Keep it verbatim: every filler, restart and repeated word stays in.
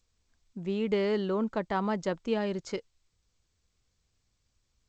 வீடு லோன் கட்டாம ஜப்தி ஆயிருச்சு.